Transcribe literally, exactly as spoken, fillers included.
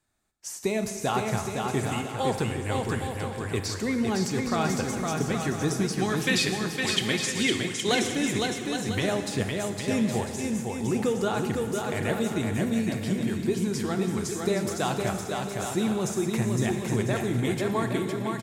Stamps dot com is the ultimate no-brainer. It streamlines your process to make your business more efficient, which makes you less busy. MailChimp, invoice, legal documents, and everything you need to keep your business running with Stamps dot com. Seamlessly connect with every major market.